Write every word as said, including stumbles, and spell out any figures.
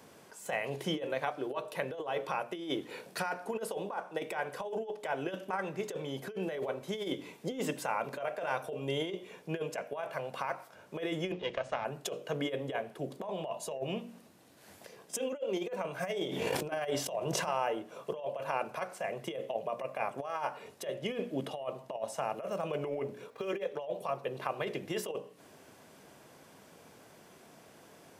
แสงเทียนนะครับหรือว่า Candlelight Party ขาดคุณสมบัติในการเข้าร่วมการเลือกตั้งที่จะมีขึ้นในวันที่ยี่สิบสามกรกฎาคมนี้เนื่องจากว่าทางพรรคไม่ได้ยื่นเอกสารจดทะเบียนอย่างถูกต้องเหมาะสมซึ่งเรื่องนี้ก็ทำให้นายสอนชายรองประธานพรรคแสงเทียนออกมาประกาศว่าจะยื่นอุทธรณ์ต่อศาลรัฐธรรมนูญเพื่อเรียกร้องความเป็นธรรมให้ถึงที่สุด